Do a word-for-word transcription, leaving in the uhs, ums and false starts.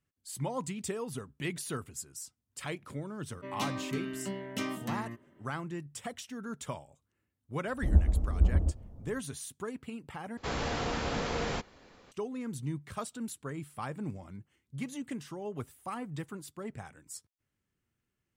Small details are big surfaces. Tight corners are odd shapes. Flat, rounded, textured, or tall. Whatever your next project, there's a spray paint pattern. Rust-Oleum's new Custom Spray five in one gives you control with five different spray patterns.